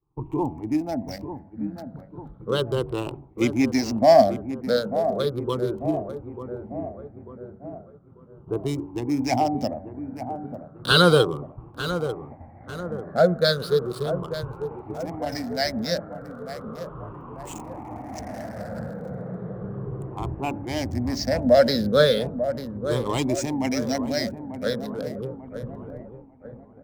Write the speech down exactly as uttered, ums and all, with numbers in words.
It is not going. Where that, uh, if it is gone, the, why the body is here? That is, that is the hantara. Another one, another one, another one. How can say the same one? Same body is lying here. After death, if the same body is going, then why the same body is not going? Why it is going?